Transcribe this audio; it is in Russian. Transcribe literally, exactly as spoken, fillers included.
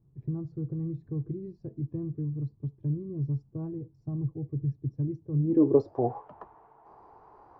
финансово-экономического кризиса и темпы его распространения застали самых опытных специалистов мира врасплох.